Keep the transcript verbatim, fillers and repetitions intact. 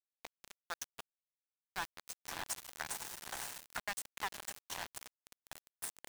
progressive